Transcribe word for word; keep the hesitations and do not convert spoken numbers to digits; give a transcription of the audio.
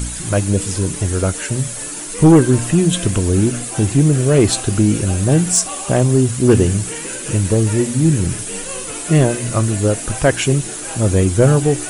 magnificent introduction, who would refuse to believe the human race to be an immense family living in blended union, and under the protection of a venerable